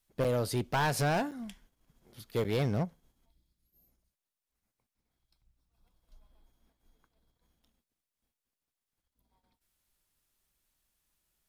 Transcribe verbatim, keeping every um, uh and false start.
Pero si pasa, pues qué bien, ¿no?